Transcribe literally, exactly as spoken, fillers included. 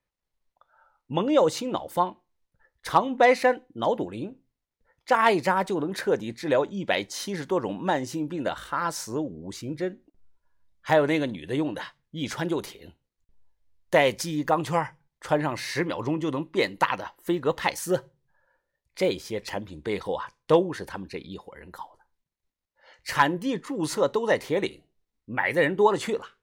蒙药清脑方，长白山脑笃灵，扎一扎就能彻底治疗一百七十多种慢性病的哈斯五行针，还有那个女的用的，一穿就挺，带记忆钢圈，穿上十秒钟就能变大的飞格派斯，这些产品背后啊，都是他们这一伙人搞的。产地注册都在铁岭，买的人多了去了，